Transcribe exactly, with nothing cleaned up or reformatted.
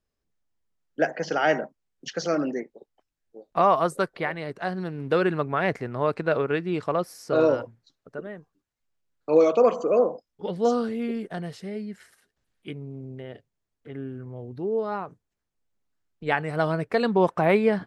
لا كاس العالم، مش كاس العالم للانديه. اه قصدك يعني هيتأهل من دوري المجموعات، لان هو كده اوريدي خلاص آه اه تمام. هو يعتبر في اه والله انا شايف ان الموضوع، يعني لو هنتكلم بواقعية،